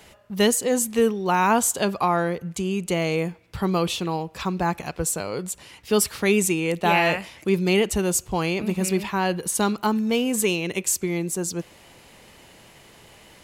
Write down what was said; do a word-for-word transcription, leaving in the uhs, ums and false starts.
This is the last of our D-Day promotional comeback episodes. It feels crazy that yeah. we've made it to this point because mm-hmm. we've had some amazing experiences with